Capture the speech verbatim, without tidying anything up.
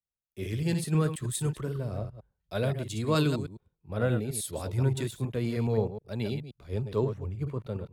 "Alien" cinema చూసినప్పుడల్లా అలాంటి జీవాలు మనల్ని స్వాధీనం చేసుకుంటాయేమో అని భయంతో వణికిపోతాను.